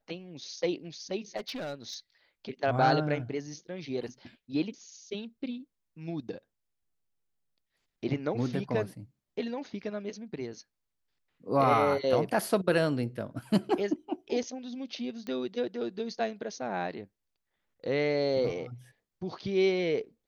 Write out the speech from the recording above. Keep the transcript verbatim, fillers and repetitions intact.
tem uns seis, uns seis, sete anos que ele trabalha para Ah, empresas estrangeiras. E ele sempre muda. Ele não muda como fica, assim? ele não fica na mesma empresa. Ah, então É, tá sobrando, então. es- esse é um dos motivos de eu, de eu- de eu- de eu estar indo para essa área. É, Nossa. porque